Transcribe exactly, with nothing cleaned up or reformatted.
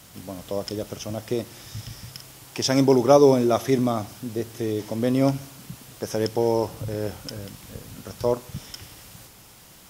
y bueno, todas aquellas personas que, que se han involucrado en la firma de este convenio. Empezaré por eh, eh, el rector.